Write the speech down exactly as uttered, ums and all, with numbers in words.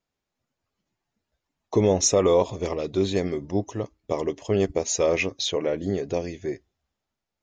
Commence alors vers la deuxième boucle par le premier passage sur la ligne d'arrivée.